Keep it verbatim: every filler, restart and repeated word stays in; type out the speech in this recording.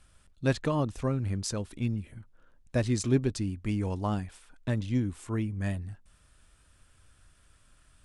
Let God throne himself in you, that his liberty be your life, and you free men.